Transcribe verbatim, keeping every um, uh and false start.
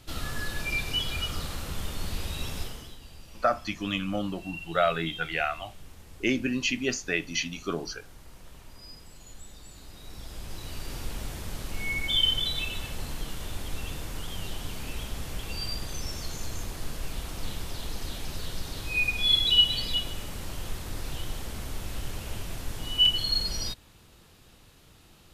Contatti con il mondo culturale italiano e i principi estetici di Croce.